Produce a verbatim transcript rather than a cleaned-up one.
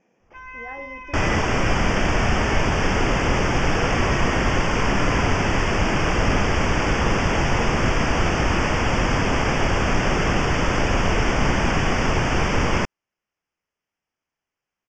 Yeah, you too.